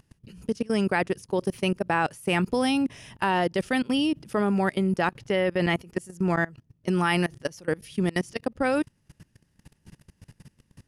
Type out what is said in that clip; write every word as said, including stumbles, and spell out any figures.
particularly in graduate school, to think about sampling uh, differently from a more inductive, and I think this is more in line with the sort of humanistic approach.